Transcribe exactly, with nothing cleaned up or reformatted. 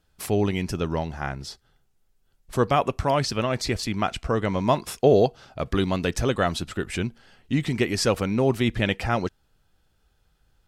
falling into the wrong hands. For about the price of an I T F C match program a month or a Blue Monday Telegram subscription, you can get yourself a NordVPN account which